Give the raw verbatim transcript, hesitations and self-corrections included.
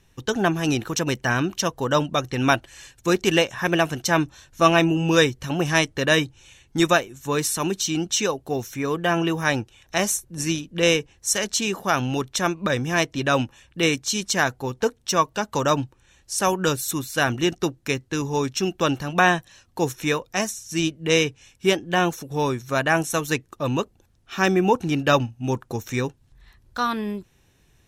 tức năm hai nghìn không trăm mười tám cho cổ đông bằng tiền mặt với tỷ lệ hai mươi lăm phần trăm vào ngày mười tháng mười hai tới đây. Như vậy, với sáu mươi chín triệu cổ phiếu đang lưu hành, ét giê đê sẽ chi khoảng một trăm bảy mươi hai tỷ đồng để chi trả cổ tức cho các cổ đông. Sau đợt sụt giảm liên tục kể từ hồi trung tuần tháng ba, cổ phiếu ét giê đê hiện đang phục hồi và đang giao dịch ở mức hai mươi mốt nghìn đồng một cổ phiếu. Còn